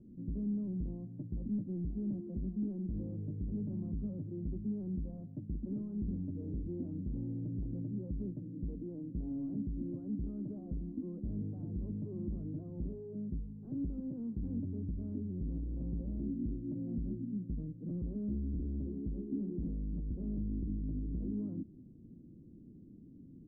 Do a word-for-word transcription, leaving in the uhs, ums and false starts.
no more. I be thinking I can do the answer. I need my cousin to the answer. But no one thinks I the answer. I see your face is the answer. One see one trouser, we go enter, no go run away. I know your friends so sorry, but I don't keep control. It's just me, it's just me. Everyone.